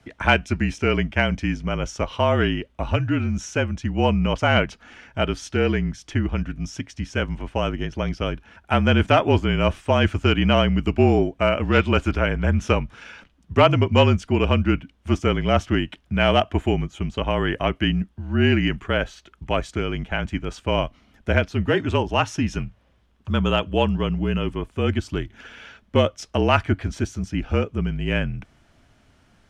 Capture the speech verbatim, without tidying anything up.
It had to be Stirling County's Mana Sahari, one hundred seventy-one not out, out of Stirling's two hundred sixty-seven for five against Langside. And then if that wasn't enough, five for thirty-nine with the ball, uh, a red letter day and then some. Brandon McMullen scored one hundred for Stirling last week. Now that performance from Sahari, I've been really impressed by Stirling County thus far. They had some great results last season. Remember that one-run win over Fergusley. But a lack of consistency hurt them in the end.